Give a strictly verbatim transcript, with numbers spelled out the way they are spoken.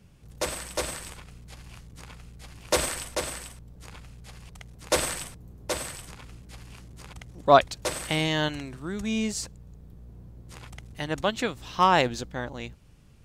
Right, and rubies, and a bunch of hives, apparently.